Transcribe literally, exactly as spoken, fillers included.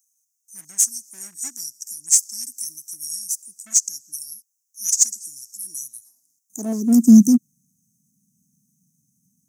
और दूसरा, कोई भी बात का विस्तार कहने की बजाय उसको फुल स्टॉप लगाओ, आश्चर्य की मात्रा नहीं लगाओ। परमात्मा कहते